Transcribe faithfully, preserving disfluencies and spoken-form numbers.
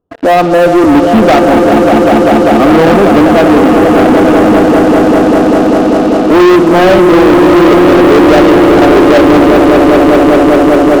क्या मैं जो लिखी बात हम लोगों ने जनता के मैं